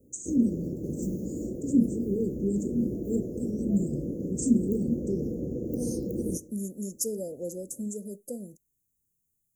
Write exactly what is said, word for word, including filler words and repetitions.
四年没培训，但是你知道我有多久吗？我有八年，我是没懒惰。你你这个，我觉得冲击会更。